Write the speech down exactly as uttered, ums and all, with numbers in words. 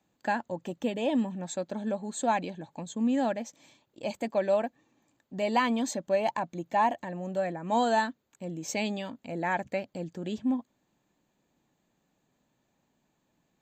o qué queremos nosotros los usuarios, los consumidores. Este color del año se puede aplicar al mundo de la moda, el diseño, el arte, el turismo.